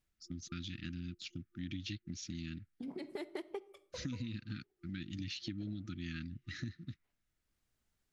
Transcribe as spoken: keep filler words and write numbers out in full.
Sen sadece el ele tutup yürüyecek misin yani? Bir ilişki bu mudur yani?